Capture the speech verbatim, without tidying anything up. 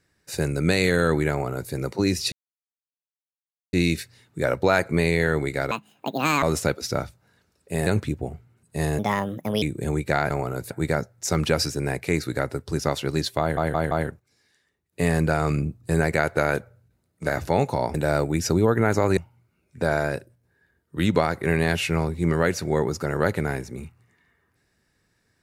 offend the mayor. We don't want to offend the police chief. We got a black mayor. We got a, like, yeah. all this type of stuff. And young people. And um, and we and we got I want to we got some justice in that case. We got the police officer at least fired, fired, fired. And um and I got that that phone call. And uh, we so we organized all the that Reebok International Human Rights Award was going to recognize me.